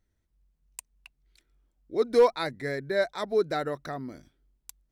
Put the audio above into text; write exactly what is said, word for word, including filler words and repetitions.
Wodo age ɖe abodaɖɔka me.